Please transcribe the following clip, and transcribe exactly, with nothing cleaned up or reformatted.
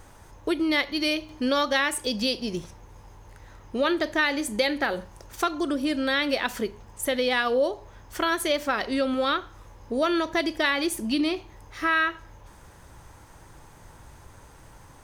ujunnaje ɗiɗi nogas e jeeɗiɗi wonta kalis dental faggudu hirnange Afrique C D A O franc C F A U E M O A wonno kadi kalis Guinée ha